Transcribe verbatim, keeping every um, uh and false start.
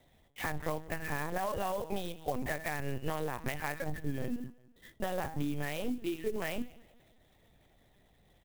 ทางรบนะคะแล้วแล้วมีผลกับการนอนหลับไหมคะกลางคืนนอนหลับดีไหมดีขึ้นไหม